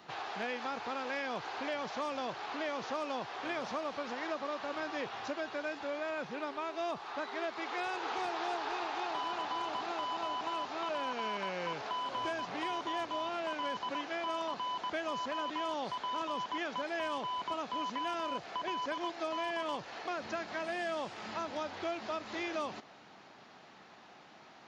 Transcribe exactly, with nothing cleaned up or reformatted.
Neymar para Leo, Leo solo, Leo solo, Leo solo, perseguido por Otamendi, se mete dentro del área, hace un amago, la quiere picar, gol, gol, gol, gol, gol, gol, gol, gol, gol. Desvió Diego Alves primero, pero se la dio a los pies de Leo para fusilar el segundo. Leo, machaca Leo, aguantó el partido.